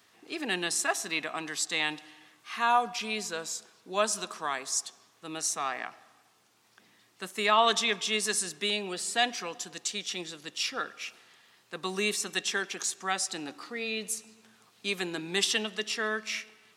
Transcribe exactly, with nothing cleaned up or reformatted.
even a necessity to understand how Jesus was the Christ, the Messiah. The theology of Jesus' being was central to the teachings of the church, the beliefs of the church expressed in the creeds, even the mission of the church,